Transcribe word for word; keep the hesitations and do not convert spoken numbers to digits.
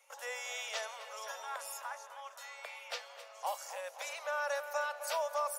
آخه بی معرفت تو